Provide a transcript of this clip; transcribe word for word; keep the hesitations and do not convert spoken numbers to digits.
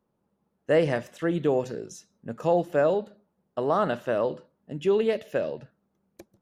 They have three daughters: Nicole Feld, Alana Feld, and Juliette Feld.